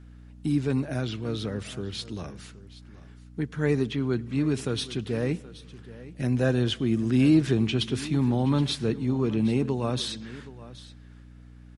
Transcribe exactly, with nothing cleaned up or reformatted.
even as was our first love. We pray that you would be with us today, and that as we leave in just a few moments, that you would enable us